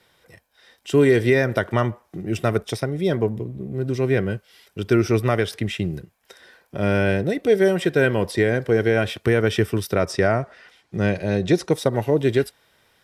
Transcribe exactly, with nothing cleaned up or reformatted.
Nie. Czuję, wiem, tak mam, już nawet czasami wiem, bo, bo my dużo wiemy, że ty już rozmawiasz z kimś innym. No i pojawiają się te emocje, pojawia się, pojawia się frustracja. Dziecko w samochodzie, dziecko